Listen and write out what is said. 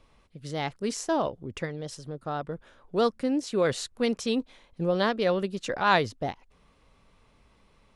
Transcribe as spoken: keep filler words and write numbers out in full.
"Exactly so," returned Missus Micawber. "Wilkins, you are squinting, and will not be able to get your eyes back."